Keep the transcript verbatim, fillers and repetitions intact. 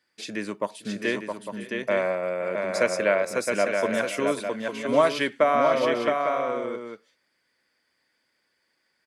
des opportunités, des opportunités. Euh, donc ça c'est la, ça c'est la première chose. Moi j'ai pas, j'ai pas.